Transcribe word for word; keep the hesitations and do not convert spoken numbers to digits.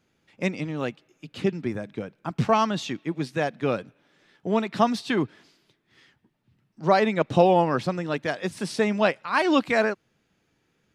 And, and you're like, it couldn't be that good. I promise you, it was that good. When it comes to writing a poem or something like that, it's the same way. I look at it